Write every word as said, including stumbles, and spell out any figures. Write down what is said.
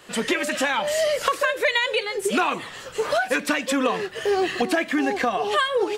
So give us a towel. I'll phone for an ambulance. No! What? It'll take too long. We'll take her in the car. No!